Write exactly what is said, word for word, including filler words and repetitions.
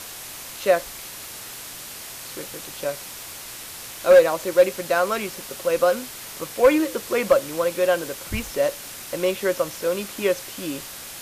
Check. Just wait for it to check. Alright, I'll say ready for download. You just hit the play button. Before you hit the play button, you want to go down to the preset and make sure it's on Sony P S P.